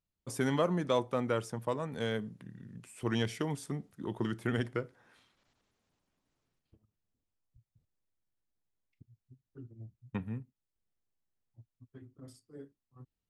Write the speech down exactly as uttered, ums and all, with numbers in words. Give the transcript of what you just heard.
Senin var mıydı alttan dersin falan? Ee, sorun yaşıyor musun okulu bitirmekte? Hı hı.